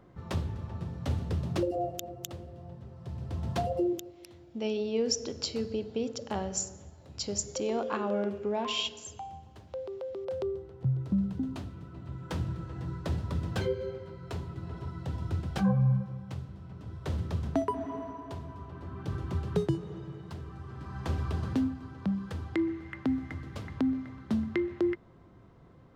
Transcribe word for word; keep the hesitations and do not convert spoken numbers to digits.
They used to beat us to steal our brushes.